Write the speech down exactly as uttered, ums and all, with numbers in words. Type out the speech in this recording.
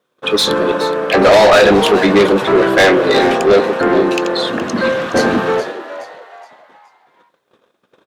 participate, and all items will be given to a family in local communities.